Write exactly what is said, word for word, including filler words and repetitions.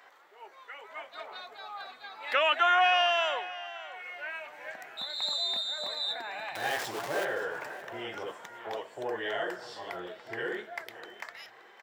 Go, go, go! Max LeClaire gains of four yards on a carry.